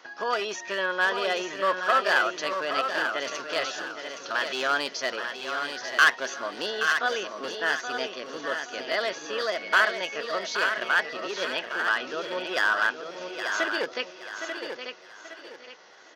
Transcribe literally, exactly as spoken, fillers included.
Ko iskreno navija i zbog koga očekuje neki interes u kešu? Kladioničari. Ako smo mi ispali, uz nas i neke fudbalske vele sile, bar neka komšije Hrvati vide neku vajdu od mundijala. Srbiju tek, Srbiju tek,